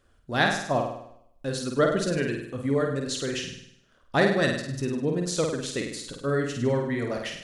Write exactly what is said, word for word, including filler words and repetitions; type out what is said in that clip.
Last autumn, as the representative of your administration, I went into the women's suffrage states to urge your re-election.